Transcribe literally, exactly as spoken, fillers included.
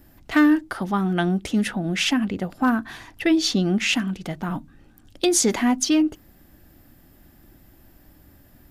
他渴望能听从上帝的话，遵行上帝的道，因此他坚